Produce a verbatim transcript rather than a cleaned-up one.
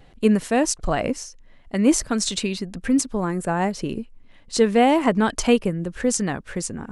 In the first place, and this constituted the principal anxiety, Javert had not taken the prisoner prisoner.